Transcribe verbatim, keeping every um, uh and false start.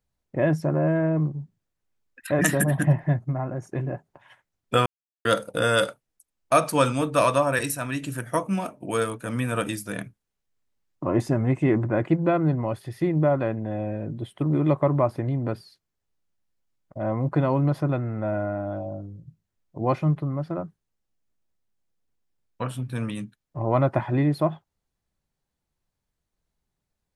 يا سلام. يا سلام مع الأسئلة. طب آه، أطول مدة قضاها رئيس أمريكي في الحكم، وكان مين الرئيس ده يعني؟ رئيس أمريكي بيبقى أكيد بقى من المؤسسين بقى، لأن الدستور بيقول لك أربع سنين بس. آه، ممكن أقول مثلا آه، واشنطن مثلا. واشنطن مين؟ هو أنا تحليلي صح؟